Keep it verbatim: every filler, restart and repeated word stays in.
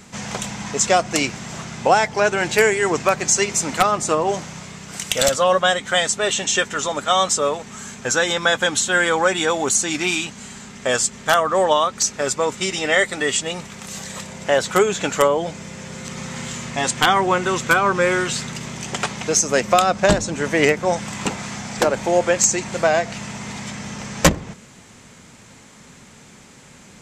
It's got the black leather interior with bucket seats and console. It has automatic transmission shifters on the console, has A M F M stereo radio with C D, has power door locks, has both heating and air conditioning, has cruise control, has power windows, power mirrors. This is a five passenger vehicle. It's got a full bench seat in the back.